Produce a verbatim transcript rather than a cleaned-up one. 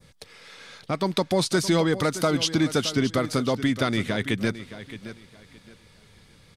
Na tomto poste si ho vie predstaviť štyridsaťštyri percent opýtaných, aj keď net...